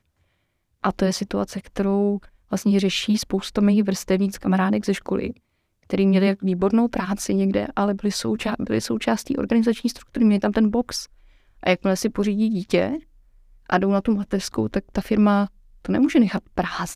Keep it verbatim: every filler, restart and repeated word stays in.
A to je situace, kterou vlastně řeší spousta mých vrstevníc kamarádek ze školy, který měli výbornou práci někde, ale byli, souča- byli součástí organizační struktury, měli tam ten box. A jakmile si pořídí dítě a jdou na tu mateřskou, tak ta firma to nemůže nechat prázdné.